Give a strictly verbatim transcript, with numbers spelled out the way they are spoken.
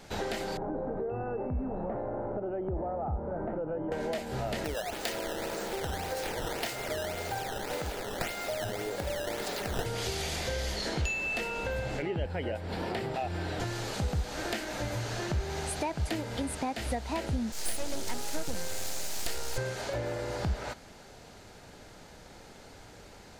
四十这一弯吧，四十这一弯啊，对的。这离得可以啊。Step two: inspect the packing, sealing and coating.